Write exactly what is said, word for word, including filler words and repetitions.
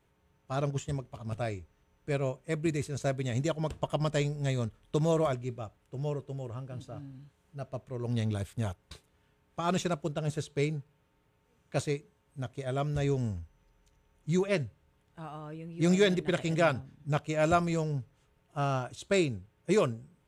Parang gusto niya magpakamatay. Pero everyday sinasabi niya, hindi ako magpakamatay ngayon. Tomorrow I'll give up. Tomorrow, tomorrow. Hanggang sa mm-hmm. napaprolong niya yung life niya. Paano siya napunta ngayon sa Spain? Kasi nakialam na yung U N. Oo, yung U N. Yung U N di pinakinggan. Nakialam yung uh, Spain. Ayun,